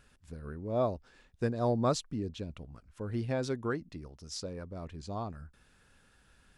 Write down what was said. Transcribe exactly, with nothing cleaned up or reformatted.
Very well. Then L must be a gentleman, for he has a great deal to say about his honor.